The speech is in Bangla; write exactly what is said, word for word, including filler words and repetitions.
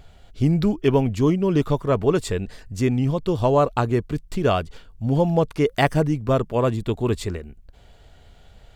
হিন্দু এবং জৈন লেখকরা বলেছেন যে নিহত হওয়ার আগে পৃথ্বীরাজ মুহাম্মদকে একাধিকবার পরাজিত করেছিলেন।